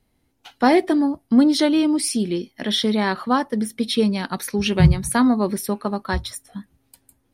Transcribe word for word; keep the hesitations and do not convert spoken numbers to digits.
Поэтому мы не жалеем усилий, расширяя охват обеспечения обслуживанием самого высокого качества.